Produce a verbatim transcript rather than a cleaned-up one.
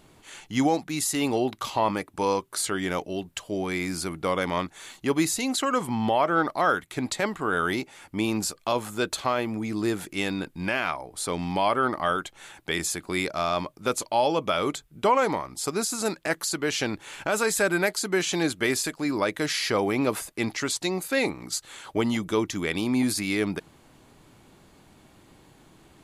You won't be seeing old comic books or, you know, old toys of Doraemon. You'll be seeing sort of modern art. Contemporary means of the time we live in now. So modern art, basically, um, that's all about Doraemon. So this is an exhibition. As I said, an exhibition is basically like a showing of interesting things. When you go to any museum,